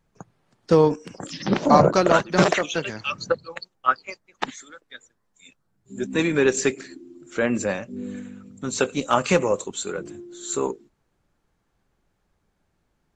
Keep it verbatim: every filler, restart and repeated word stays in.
तो आपका लॉकडाउन कब तक है? आप सब लोग आंखें इतनी खूबसूरत कैसे होती हैं? जितने भी मेरे सिख फ्रेंड्स हैं उन सबकी आंखें बहुत खूबसूरत हैं। सो